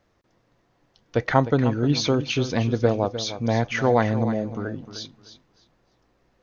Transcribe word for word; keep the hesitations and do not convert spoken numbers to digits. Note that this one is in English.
The company researches and develops natural animal breeds.